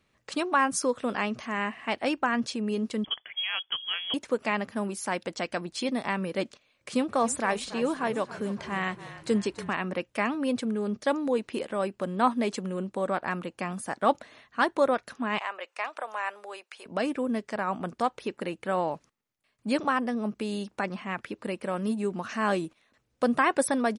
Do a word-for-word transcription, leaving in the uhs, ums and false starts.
ខ្ញុំបានសួរខ្លួនឯងថាហេតុអីបានជាមានជននេះធ្វើការនៅក្នុងវិស័យបច្ចេកវិទ្យានៅអាមេរិកខ្ញុំក៏ស្រាវជ្រាវហើយរកឃើញថាជនជាតិខ្មែរអាមេរិកកាំងមានចំនួនត្រឹមមួយភាគរយប៉ុណ្ណោះនៃចំនួនពលរដ្ឋអាមេរិកកាំងសរុបហើយពលរដ្ឋខ្មែរអាមេរិកកាំងប្រមាណមួយភាគបីរស់នៅក្រោមបន្ទាត់ភាពក្រីក្រយើងបានដឹងអំពីបញ្ហាភាពក្រីក្រនេះយូរមកហើយប៉ុន្តែប្រសិនបើ